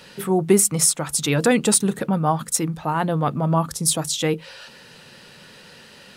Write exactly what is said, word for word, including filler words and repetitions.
overall business strategy. I don't just look at my marketing plan or my, my marketing strategy.